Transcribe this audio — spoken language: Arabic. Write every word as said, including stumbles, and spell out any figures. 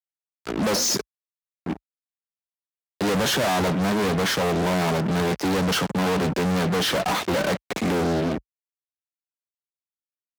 بس يا باشا على دماغي يا باشا، والله على دماغي. تيجي يا باشا تنور الدنيا يا باشا، احلى اكل و...